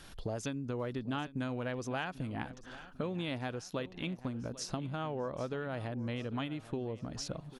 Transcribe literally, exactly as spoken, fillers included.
Pleasant, though I did not know what I was laughing at. Only I had a slight inkling that somehow or other I had made a mighty fool of myself.